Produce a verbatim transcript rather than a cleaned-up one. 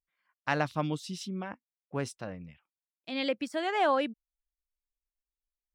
a la famosísima cuesta de enero. En el episodio de hoy